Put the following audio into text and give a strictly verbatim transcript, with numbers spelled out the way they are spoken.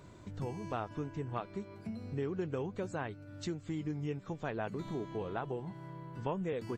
Thố và Phương Thiên Họa Kích. Nếu đơn đấu kéo dài, Trương Phi đương nhiên không phải là đối thủ của Lã Bố. Võ nghệ của